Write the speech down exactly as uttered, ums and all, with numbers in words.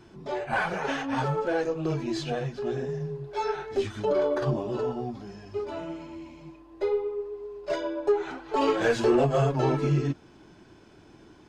I'm back, I'm lucky strikes, man. You can come home with me. Let's roll up my boogie.